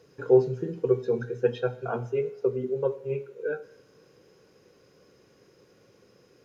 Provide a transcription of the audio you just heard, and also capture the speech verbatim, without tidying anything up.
großen Filmproduktionsgesellschaften ansehen sowie unabhängige